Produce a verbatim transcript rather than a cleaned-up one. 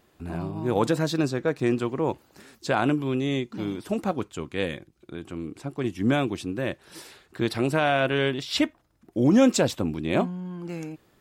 어. 어제 사실은 제가 개인적으로 제 아는 분이 그 네. 송파구 쪽에 좀 상권이 유명한 곳인데 그 장사를 십오 년째 하시던 분이에요. 음, 네.